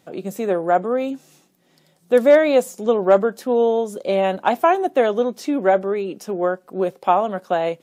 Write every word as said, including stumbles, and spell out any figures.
You can see they're rubbery. They're various little rubber tools, and I find that they're a little too rubbery to work with polymer clay.